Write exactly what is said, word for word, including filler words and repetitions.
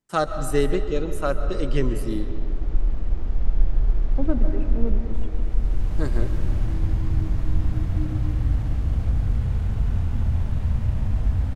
Saat bir Zeybek, yarım saatte Ege müziği. Olabilir, olabilir. Hı hı.